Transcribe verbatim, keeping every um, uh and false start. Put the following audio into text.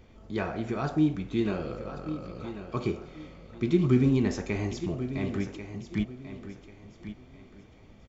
ya if you ask me between uh okay between breathing in a secondhand smoke and breath breath